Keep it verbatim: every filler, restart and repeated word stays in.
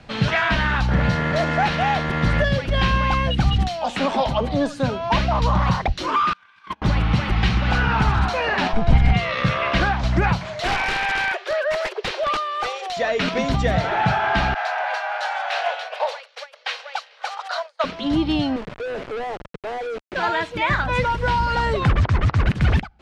Shut up! I swear I'm innocent. Oh my God! J B J. Stop eating. Tell us now.